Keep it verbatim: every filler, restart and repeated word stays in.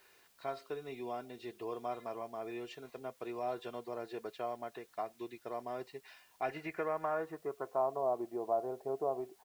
ખાસ કરીને યુવાનને જે ઢોરમાર મારવામાં આવી રહ્યો છે અને તેમના પરિવારજનો દ્વારા જે બચાવવા માટે કાગદોરી કરવામાં આવે છે, આજીજી કરવામાં આવે છે, તે પ્રકારનો આ વિડીયો વાયરલ થયો હતો. આ